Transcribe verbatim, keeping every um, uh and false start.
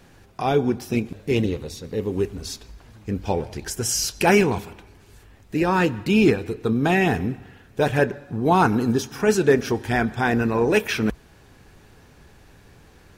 I would think any of us have ever witnessed in politics. The scale of it. The idea that the man that had won in this presidential campaign an election